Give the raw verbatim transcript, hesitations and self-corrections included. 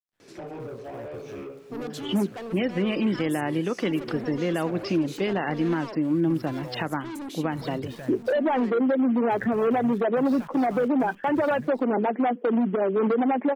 ngezinye indlela lilokhe ligcizelela ukuthi ngempela alimazi umnumzana Chabanga kubandla le. Ebandleni leli lingakhangela lizabona ukuthi khona bekuna abantu abathe khona ama-cluster leaders and then ama-cluster